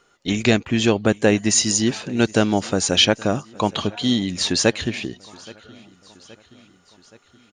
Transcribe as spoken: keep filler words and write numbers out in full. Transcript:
Il gagne plusieurs batailles décisives, notamment face à Shaka, contre qui il se sacrifie.